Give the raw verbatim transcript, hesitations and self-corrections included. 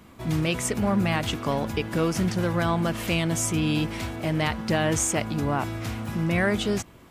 makes it more magical. It goes into the realm of fantasy, and that does set you up. Marriages